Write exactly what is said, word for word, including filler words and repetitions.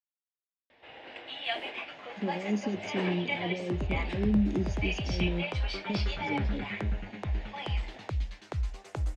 Voraussetzung, aber vor allem ist es eine Hauptsache.